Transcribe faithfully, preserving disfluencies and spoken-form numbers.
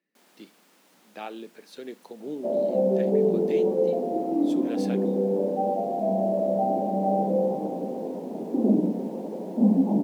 dalle persone comuni, dai più potenti, sulla salute.